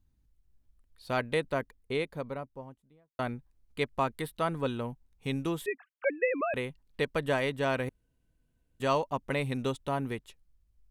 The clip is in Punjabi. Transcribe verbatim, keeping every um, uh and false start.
ਸਾਡੇ ਤੱਕ ਇਹ ਖ਼ਬਰਾਂ ਪਹੁੰਚਦੀਆਂ ਸਨ ਕਿ ਪਾਕਿਸਤਾਨ ਵੱਲੋਂ ਹਿੰਦੂ ਸਿੱਖ ਕੱਢੇ ਮਾਰੇ ਤੇ ਭਜਾਏ ਜਾ ਰਹੇ, ਜਾਓ ਆਪਣੇ ਹਿੰਦੁਸਤਾਨ ਵਿਚ.